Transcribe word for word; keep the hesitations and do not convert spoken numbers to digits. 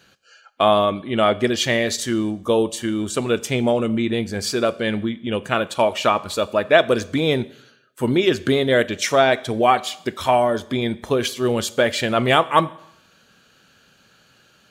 Um, you know, I get a chance to go to some of the team owner meetings and sit up and we, you know, kind of talk shop and stuff like that. But it's being, for me, it's being there at the track to watch the cars being pushed through inspection. I mean, I'm, I'm